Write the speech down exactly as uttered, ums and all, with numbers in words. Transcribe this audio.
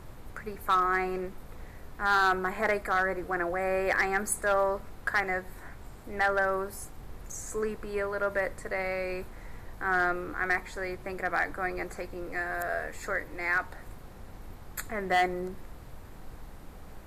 pretty fine. Um, my headache already went away. I am still kind of mellow, sleepy a little bit today. Um, I'm actually thinking about going and taking a short nap and then